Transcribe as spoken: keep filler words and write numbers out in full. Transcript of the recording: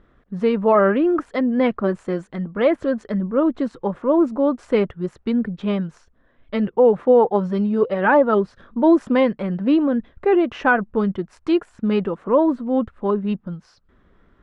They wore rings and necklaces and bracelets and brooches of rose gold set with pink gems. And all four of the new arrivals, both men and women, carried sharp-pointed sticks made of rosewood for weapons.